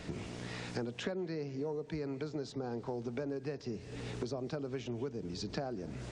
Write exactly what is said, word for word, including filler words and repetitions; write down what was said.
And a trendy European businessman called the Benedetti was on television with him. He's Italian.